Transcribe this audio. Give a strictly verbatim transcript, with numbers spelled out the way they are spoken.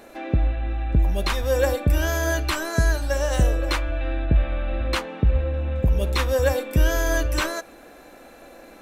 I'ma give her that good, good love. I'ma give her that good.